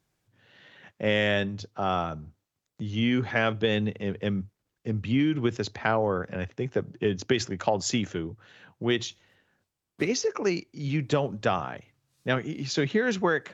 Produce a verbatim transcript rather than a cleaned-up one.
And um, you have been im- im- imbued with this power, and I think that it's basically called Sifu, which basically you don't die. Now, so here's where it